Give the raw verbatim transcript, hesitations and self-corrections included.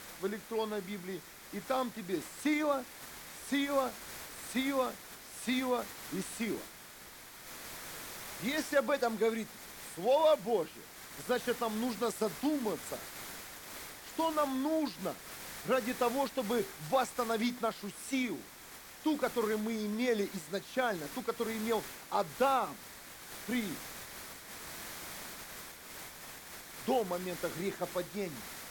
в электронной Библии, и там тебе сила, сила, сила, сила и сила. Если об этом говорит Слово Божье, значит, нам нужно задуматься, что нам нужно ради того, чтобы восстановить нашу силу, ту, которую мы имели изначально, ту, которую имел Адам при до момента грехопадения.